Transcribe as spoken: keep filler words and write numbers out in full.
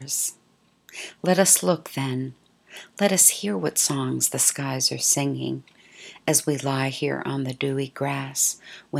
Let us look then, let us hear what songs the skies are singing, as we lie here on the dewy grass.